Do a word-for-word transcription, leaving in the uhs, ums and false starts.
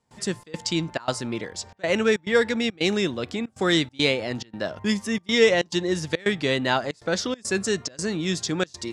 to fifteen thousand meters. But anyway, we are going to be mainly looking for a V eight engine though, because the V eight engine is very good now, especially since it doesn't use too much diesel.